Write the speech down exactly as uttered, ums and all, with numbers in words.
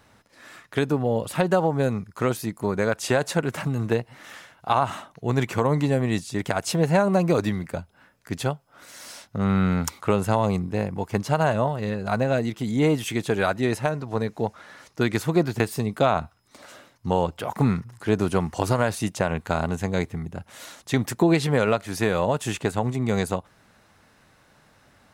그래도 뭐 살다 보면 그럴 수 있고 내가 지하철을 탔는데 아, 오늘이 결혼기념일이지. 이렇게 아침에 생각난 게 어딥니까? 그쵸? 음, 그런 상황인데, 뭐 괜찮아요. 예, 아내가 이렇게 이해해 주시겠죠. 라디오에 사연도 보냈고, 또 이렇게 소개도 됐으니까, 뭐 조금 그래도 좀 벗어날 수 있지 않을까 하는 생각이 듭니다. 지금 듣고 계시면 연락 주세요. 주식회사 홍진경에서